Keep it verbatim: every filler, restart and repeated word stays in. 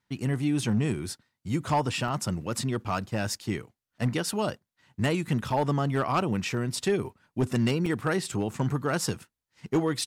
interviews or news, you call the shots on what's in your podcast queue. And guess what? Now you can call them on your auto insurance too with the Name Your Price tool from Progressive. It works